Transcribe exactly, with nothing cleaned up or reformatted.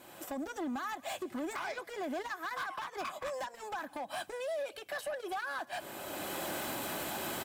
fondo del mar y puede hacer lo que le dé la gana, padre. ¡Dame un barco! ¡Mire, qué casualidad!